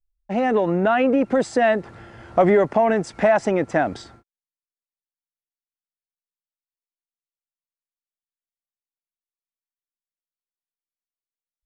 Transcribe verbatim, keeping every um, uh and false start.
Handle ninety percent of your opponent's passing attempts.